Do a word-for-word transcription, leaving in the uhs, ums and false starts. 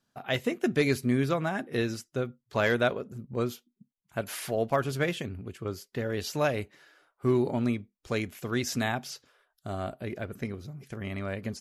I think the biggest news on that is the player that was had full participation, which was Darius Slay, who only played three snaps. Uh, I, I think it was only three anyway, against